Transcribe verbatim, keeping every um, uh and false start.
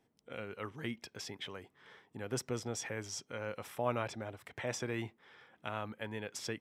a, a REIT, essentially. You know, this business has a, a finite amount of capacity, um, and then it seeks